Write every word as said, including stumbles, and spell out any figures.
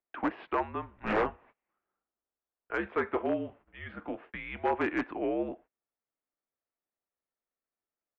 twist on them, you know? And it's like the whole musical theme of it, it's all